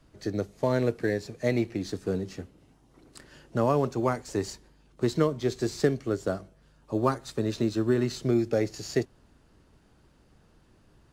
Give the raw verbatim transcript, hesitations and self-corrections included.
in the final appearance of any piece of furniture. Now I want to wax this, but it's not just as simple as that. A wax finish needs a really smooth base to sit